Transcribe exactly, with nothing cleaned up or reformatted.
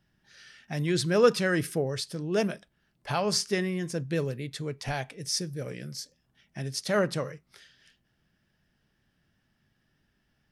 and use military force to limit Palestinians' ability to attack its civilians and its territory.